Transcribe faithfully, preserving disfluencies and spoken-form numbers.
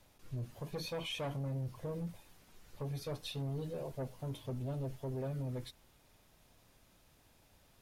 Le professeur Sherman Klump, professeur timide, rencontre bien des problèmes avec son